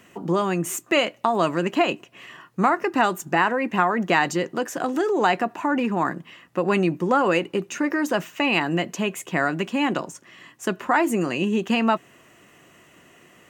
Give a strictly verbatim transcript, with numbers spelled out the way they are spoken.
blowing spit all over the cake. Mark Appelt's battery-powered gadget looks a little like a party horn, but when you blow it, it triggers a fan that takes care of the candles. Surprisingly, he came up